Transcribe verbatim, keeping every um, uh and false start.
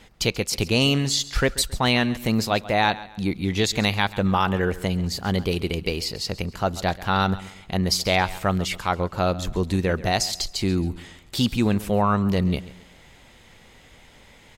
tickets to games, trips planned, things like that. You're just going to have to monitor things on a day-to-day basis. I think Cubs dot com and the staff from the Chicago Cubs will do their best to keep you informed and